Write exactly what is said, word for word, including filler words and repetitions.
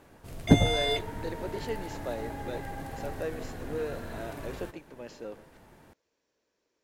Alright, teleportation is fine, but sometimes uh, I also think to myself,